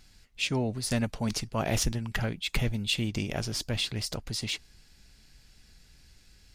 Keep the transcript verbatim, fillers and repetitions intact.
Shaw was then appointed by Essendon coach Kevin Sheedy as a specialist opposition.